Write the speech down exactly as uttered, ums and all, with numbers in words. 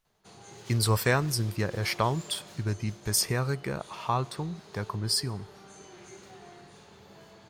Insofern sind wir erstaunt über die bisherige Haltung der Kommission.